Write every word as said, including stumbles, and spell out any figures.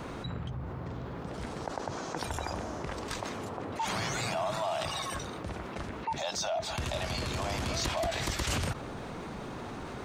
Heads up, enemy U A V spotted.